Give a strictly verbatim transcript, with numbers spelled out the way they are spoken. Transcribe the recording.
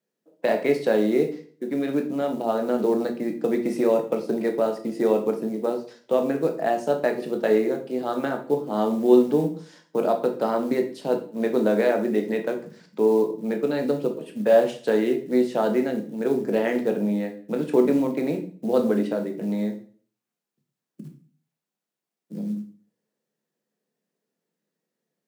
Package चाहिए, क्योंकि मेरे को इतना भागना दौड़ना कि कभी किसी और पर्सन के पास किसी और पर्सन के पास, तो आप मेरे को ऐसा पैकेज बताइएगा कि हाँ मैं आपको हाँ बोल दूँ और आपका काम भी अच्छा मेरे को लगा है अभी देखने तक। तो मेरे को ना एकदम सब कुछ बेस्ट चाहिए, क्योंकि शादी ना मेरे को ग्रैंड करनी है, मतलब छोटी मोटी नहीं, बहुत बड़ी शादी करनी है। हम्म।